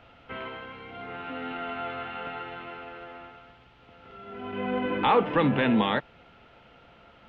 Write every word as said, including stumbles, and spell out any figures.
Out from Penmark.